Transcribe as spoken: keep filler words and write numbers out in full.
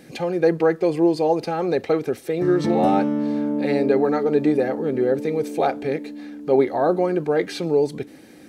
Tony, they break those rules all the time. They play with their fingers a lot, and uh, we're not going to do that. We're going to do everything with flat pick, but we are going to break some rules.